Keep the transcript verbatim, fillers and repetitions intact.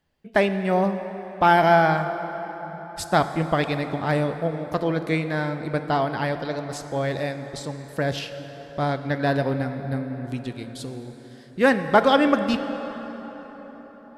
time nyo para stop yung pakikinig kung ayaw, kung katulad kayo ng ibang tao na ayaw talagang ma-spoil and gustong fresh pag naglalaro ng, ng video game. So, yun. Bago kami mag-deep